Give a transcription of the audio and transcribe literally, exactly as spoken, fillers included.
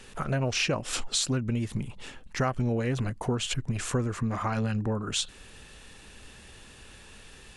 A continental shelf slid beneath me, dropping away as my course took me further from the highland borders.